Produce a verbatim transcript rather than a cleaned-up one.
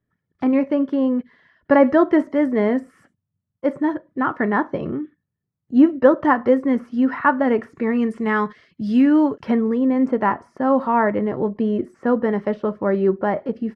And you're thinking, but I built this business. It's not, not for nothing. You've built that business. You have that experience now. You can lean into that so hard and it will be so beneficial for you. But if you